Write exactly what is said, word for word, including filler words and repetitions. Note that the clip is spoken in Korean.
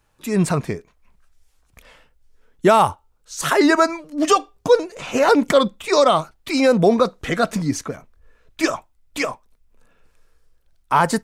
뛴 상태. 야, 살려면 무조건 해안가로 뛰어라. 뛰면 뭔가 배 같은 게 있을 거야. 뛰어, 뛰어. 아주